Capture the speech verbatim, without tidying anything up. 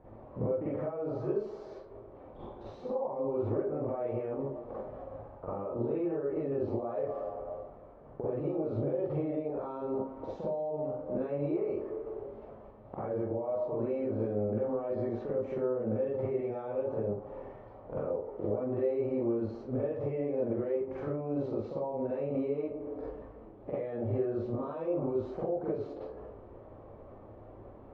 but because this song was written by him uh, later in his life when he was meditating on Psalm ninety-eight. Isaac Watts believes in memorizing Scripture and meditating on it, and uh, one day he was meditating on the great truths of Psalm ninety-eight, and his mind was focused